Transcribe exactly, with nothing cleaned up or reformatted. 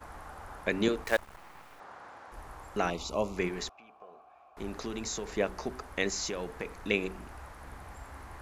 A new test lives of various people, including Sophia Cooke and Seow Peck Lane.